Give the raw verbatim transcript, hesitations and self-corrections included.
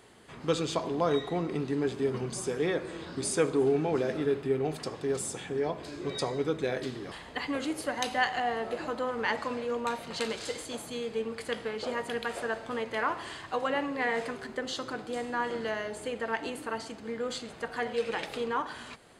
باش ان شاء الله يكون الاندماج ديالهم سريع ويستافدوا هما والعائلات ديالهم في التغطيه الصحيه والتعويضات العائليه. نحن جد سعداء بحضور معكم اليوم في الجامع التاسيسي لمكتب جهه رباط سادات قنيطره. اولا كنقدم الشكر ديالنا للسيد الرئيس رشيد بلوش اللي تقل لي وضع فينا.